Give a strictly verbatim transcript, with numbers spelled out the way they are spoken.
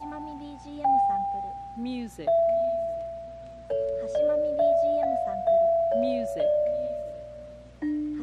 しまみ ビージーエム サンプル Music はしまみ ビージーエム サンプル Music